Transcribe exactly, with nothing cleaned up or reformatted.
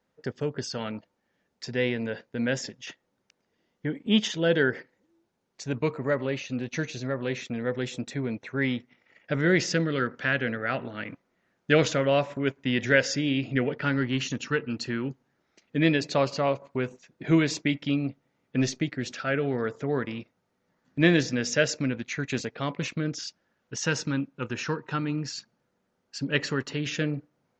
to focus on today in the, the message. You know, each letter to the book of Revelation, the churches in Revelation and Revelation two and three, have a very similar pattern or outline. They all start off with the addressee, you know, what congregation it's written to, and then it starts off with who is speaking and the speaker's title or authority. And then there's an assessment of the church's accomplishments, assessment of the shortcomings, some exhortation,